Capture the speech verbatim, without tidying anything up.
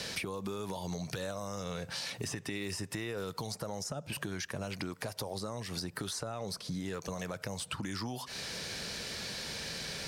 puis oh, bah, voir mon père. Hein, et c'était, c'était constamment ça, puisque jusqu'à l'âge de quatorze ans, je faisais que ça. On skiait pendant les vacances tous les jours.